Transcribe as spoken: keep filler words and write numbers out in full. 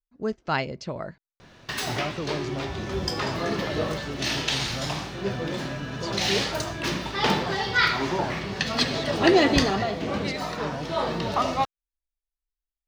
with Viator. About the ones Mike.